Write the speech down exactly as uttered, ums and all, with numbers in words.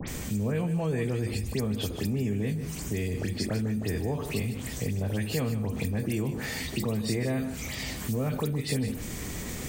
nuevos modelos de gestión sostenible, de, principalmente de bosque en la región, bosque nativo, que considera nuevas condiciones